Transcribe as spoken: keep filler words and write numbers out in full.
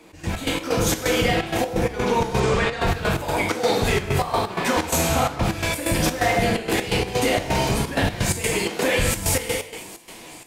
Keep close, ready that fork in the road, or we're not gonna fucking call it. Follow the ghost, huh? Take the dragon and pay the debt. Who's back to save your face?